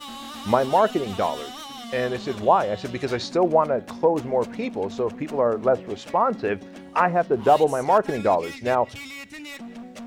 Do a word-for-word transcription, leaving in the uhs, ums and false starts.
my marketing dollars. And they said, why? I said, because I still want to close more people. So if people are less responsive, I have to double my marketing dollars. Now,